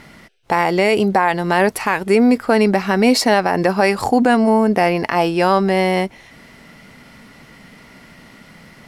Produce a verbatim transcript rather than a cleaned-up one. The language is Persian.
بله، این برنامه رو تقدیم میکنیم به همه شنونده های خوبمون در این ایام